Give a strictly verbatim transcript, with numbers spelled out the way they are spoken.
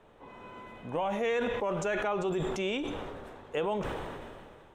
গ্রহের পর্যায়কাল যদি টি এবং